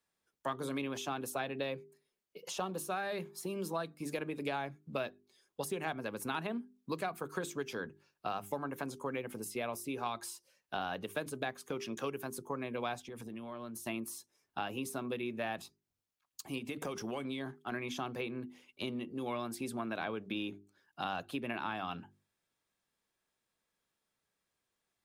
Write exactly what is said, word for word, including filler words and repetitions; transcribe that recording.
Broncos are meeting with Sean Desai today. Sean Desai seems like he's going to be the guy, but we'll see what happens. If it's not him, look out for Chris Richard, uh, former defensive coordinator for the Seattle Seahawks, uh, defensive backs coach and co-defensive coordinator last year for the New Orleans Saints. Uh, he's somebody that he did coach one year underneath Sean Payton in New Orleans. He's one that I would be uh, keeping an eye on.